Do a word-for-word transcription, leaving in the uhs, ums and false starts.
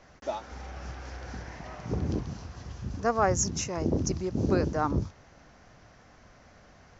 Да. Давай изучай, тебе П дам.